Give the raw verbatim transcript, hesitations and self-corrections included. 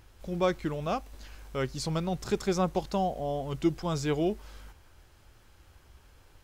combats que l'on a, euh, qui sont maintenant très très importants en deux point zéro.